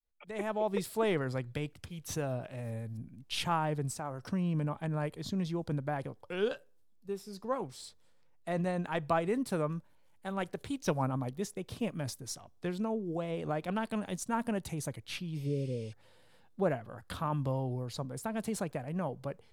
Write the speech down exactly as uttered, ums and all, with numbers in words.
they have all these flavors like baked pizza and chive and sour cream. And, and like, as soon as you open the bag, you're like, this is gross. And then I bite into them. And like the pizza one, I'm like, this, they can't mess this up. There's no way. Like, I'm not going to, it's not going to taste like a Cheez-It or whatever, a combo or something. It's not going to taste like that. I know, but